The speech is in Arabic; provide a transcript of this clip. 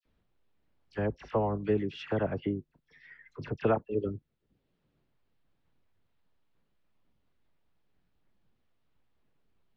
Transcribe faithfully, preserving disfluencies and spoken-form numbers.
لعبت طبعًا بيلي في الشارع أكيد، كنت بتلعب إيه بقى؟